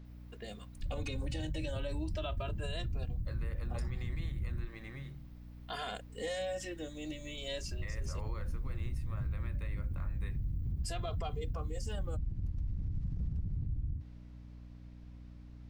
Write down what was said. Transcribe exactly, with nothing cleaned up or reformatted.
tema. Aunque hay mucha gente que no le gusta la parte de él, pero... El, de, el del Mini-Me, el del Mini-Me. Ajá, ese del Mini-Me, ese. Ese, ese, oh, ese es buenísimo, el de M T I bastante. O sea, para pa mí, pa mí ese es el mejor.